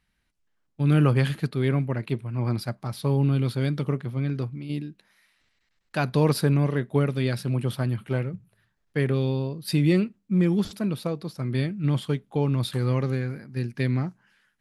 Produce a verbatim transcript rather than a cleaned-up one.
Uno de los viajes que tuvieron por aquí, pues no, bueno, o sea, pasó uno de los eventos, creo que fue en el dos mil catorce, no recuerdo, y hace muchos años, claro. Pero si bien me gustan los autos también, no soy conocedor de- del tema,